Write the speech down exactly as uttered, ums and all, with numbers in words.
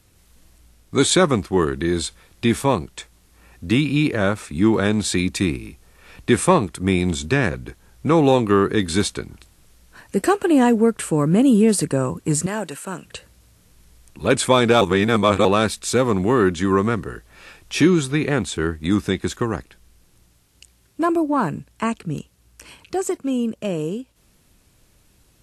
The seventh word is defunct. D E F U N C T. Defunct means dead, no longer existent. The company I worked for many years ago is now defunct. Let's find out about the last seven words you remember. Choose the answer you think is correct. Number one, Acme. Does it mean A,